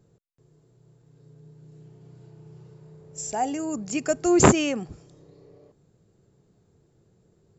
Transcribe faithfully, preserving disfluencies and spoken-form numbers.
салют дико тусим